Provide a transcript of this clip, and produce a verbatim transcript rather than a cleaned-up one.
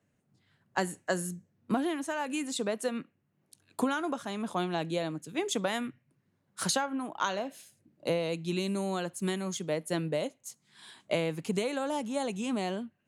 אז, אז מה שאני מנסה להגיד זה שבעצם כולנו בחיים יכולים להגיע למצבים שבהם חשבנו א', גילינו על עצמנו שבעצם ב', וכדי לא להגיע לג',